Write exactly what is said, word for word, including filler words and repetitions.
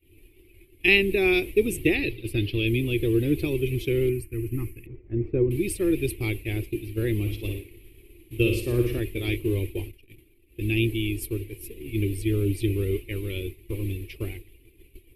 And uh, it was dead, essentially. I mean, like, there were no television shows. There was nothing. And so when we started this podcast, it was very much like the Star Trek that I grew up watching. The nineties, sort of, you know, zero zero era Berman Trek.